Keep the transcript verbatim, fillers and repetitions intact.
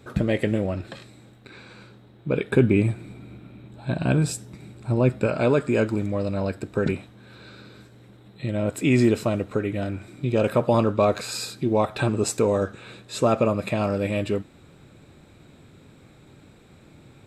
to make a new one. But it could be. I, I just I like the I like the ugly more than I like the pretty. You know, it's easy to find a pretty gun. You got a couple hundred bucks, you walk down to the store, slap it on the counter, they hand you a